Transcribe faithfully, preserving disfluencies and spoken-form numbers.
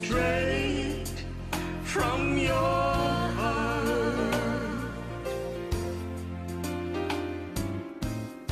straight from your heart.